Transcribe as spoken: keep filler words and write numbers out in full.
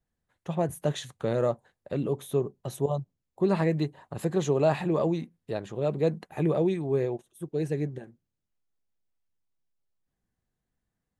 تروح بقى تستكشف القاهرة، الأقصر، أسوان. كل الحاجات دي على فكرة شغلها حلو قوي، يعني شغلها بجد حلو قوي و- وفلوسه كويسة جدا.